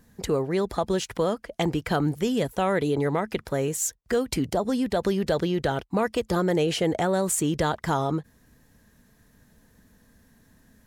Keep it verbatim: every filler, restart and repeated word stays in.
to a real published book and become the authority in your marketplace, go to w w w dot market domination l l c dot com.